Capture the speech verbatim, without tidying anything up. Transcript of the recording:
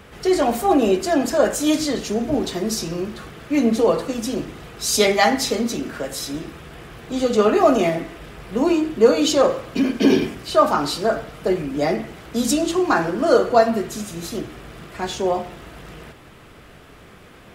这种妇女政策机制逐步成型、运作推进，显然前景可期。一九九六年，刘刘玉秀受访时的语言已经充满了乐观的积极性。他说：“